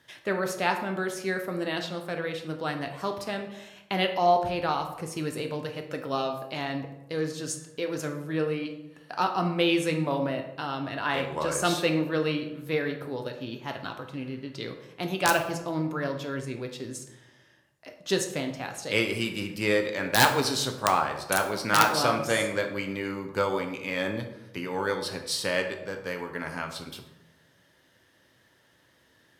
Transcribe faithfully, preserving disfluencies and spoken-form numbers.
There were staff members here from the National Federation of the Blind that helped him, and it all paid off because he was able to hit the glove, and it was just, it was a really uh, amazing moment, um, and I just something really very cool that he had an opportunity to do. And he got his own Braille jersey, which is just fantastic. He, he, he did, and that was a surprise. That was not that was. something that we knew going in. The Orioles had said that they were going to have some